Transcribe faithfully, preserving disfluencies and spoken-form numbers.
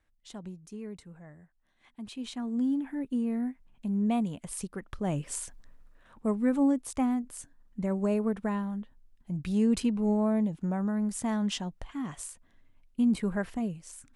shall be dear to her, and she shall lean her ear in many a secret place, where rivulets dance their wayward round, and beauty born of murmuring sound shall pass into her face.